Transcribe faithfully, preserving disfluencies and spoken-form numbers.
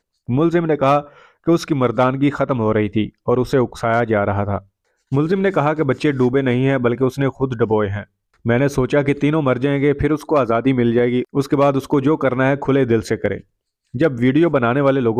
मुलजिम ने कहा कि उसकी मर्दानगी ख़त्म हो रही थी और उसे उकसाया जा रहा था। मुलजिम ने कहा कि बच्चे डूबे नहीं हैं बल्कि उसने खुद डुबोए हैं। मैंने सोचा कि तीनों मर जाएंगे, फिर उसको आज़ादी मिल जाएगी, उसके बाद उसको जो करना है खुले दिल से करे। जब वीडियो बनाने वाले लोगों